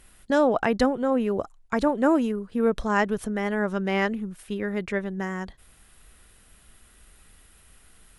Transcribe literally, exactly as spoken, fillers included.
No, I don't know you. I don't know you, he replied with the manner of a man whom fear had driven mad.